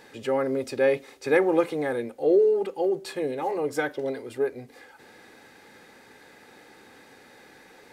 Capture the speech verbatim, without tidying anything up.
for joining me today. Today we're looking at an old, old tune. I don't know exactly when it was written.